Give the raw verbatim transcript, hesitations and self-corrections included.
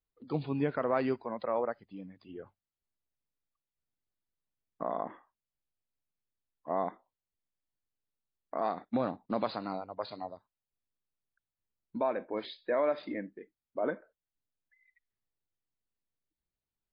Confundí a Carvalho con otra obra que tiene, tío. Ah, ah, ah. Bueno, no pasa nada, no pasa nada. Vale, pues te hago la siguiente, ¿vale?